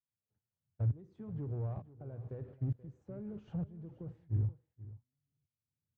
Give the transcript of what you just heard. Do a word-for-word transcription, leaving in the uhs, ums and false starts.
La blessure du roi à la tête lui fit seule changer de coiffure.